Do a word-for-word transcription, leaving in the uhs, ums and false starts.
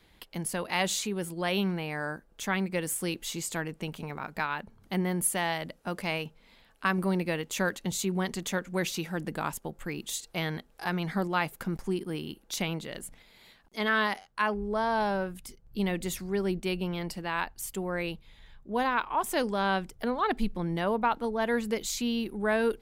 And so as she was laying there trying to go to sleep, she started thinking about God and then said, okay, I'm going to go to church. And she went to church where she heard the gospel preached. And I mean, her life completely changes. And I, I loved, you know, just really digging into that story. What I also loved, and a lot of people know about the letters that she wrote,